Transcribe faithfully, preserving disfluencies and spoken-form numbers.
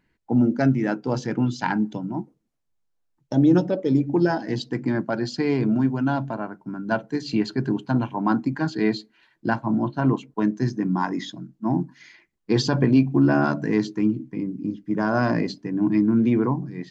como un candidato a ser un santo, ¿no? También otra película este, que me parece muy buena para recomendarte, si es que te gustan las románticas, es la famosa Los Puentes de Madison, ¿no? Esta película, este, inspirada este, en, un, en un libro,